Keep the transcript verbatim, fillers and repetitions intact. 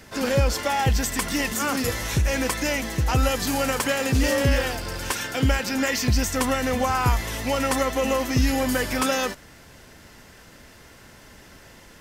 Through hell's fire just to get to you. And to think I loved you when I barely knew you. Imagination just a running wild. Wanna rub all over you and make it love.